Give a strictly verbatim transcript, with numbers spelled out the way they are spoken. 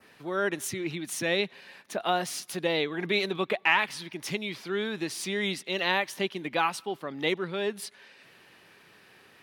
word and see what he would say to us today. We're going to be in the book of Acts as we continue through this series in Acts, taking the gospel from neighborhoods